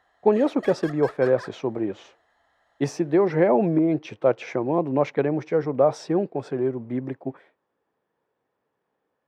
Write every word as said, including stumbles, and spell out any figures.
Conheça o que essa Bíblia oferece sobre isso. E se Deus realmente está te chamando, nós queremos te ajudar a ser um conselheiro bíblico